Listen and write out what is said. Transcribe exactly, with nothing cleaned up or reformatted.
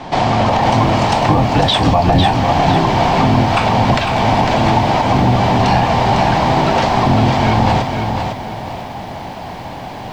dua belas umpamanya.